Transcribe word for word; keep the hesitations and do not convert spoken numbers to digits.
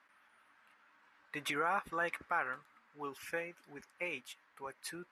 The giraffe-like pattern will fade with age to a two-tone.